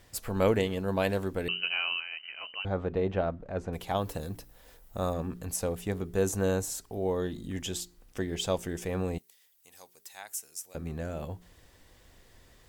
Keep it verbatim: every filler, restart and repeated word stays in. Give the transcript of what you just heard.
is promoting and remind everybody I have a day job as an accountant. Um, and so if you have a business or you're just for yourself or your family need help with taxes, let me know.